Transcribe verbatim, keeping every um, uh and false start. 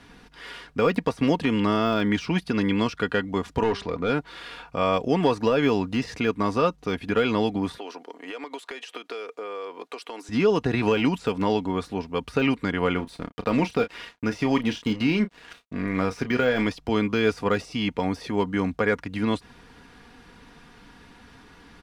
Давайте посмотрим на Мишустина немножко как бы в прошлое. Да? Он возглавил десять лет назад Федеральную налоговую службу. Я могу сказать, что это то, что он сделал, это революция в налоговой службе, абсолютная революция. Потому что на сегодняшний день собираемость по эн дэ эс в России, по-моему, всего объем порядка девяносто